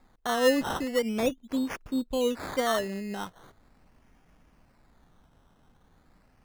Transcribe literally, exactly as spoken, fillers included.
Oh, she would make these people shame.